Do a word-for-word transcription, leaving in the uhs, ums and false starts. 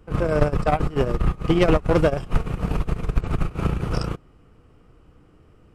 charge tea ಎಲ್ಲ ಕುಡ್ದೆ